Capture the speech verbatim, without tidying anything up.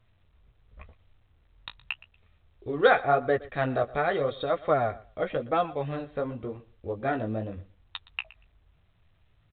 Owura Albert Kandapaa yɛ ɔsrafo a ɔhwɛ bambɔ ho nsɛm do wɔ Ghana manam.